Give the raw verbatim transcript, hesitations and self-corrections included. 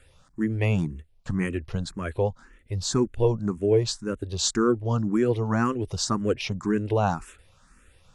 "Remain," commanded Prince Michael, in so potent a voice that the disturbed one wheeled around with a somewhat chagrined laugh.